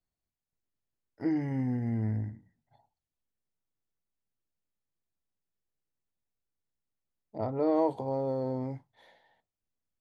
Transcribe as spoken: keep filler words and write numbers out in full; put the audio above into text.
Hmm. Alors, euh,